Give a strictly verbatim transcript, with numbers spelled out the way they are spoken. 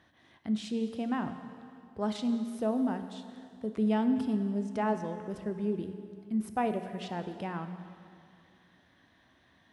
And she came out, blushing so much that the young king was dazzled with her beauty, in spite of her shabby gown.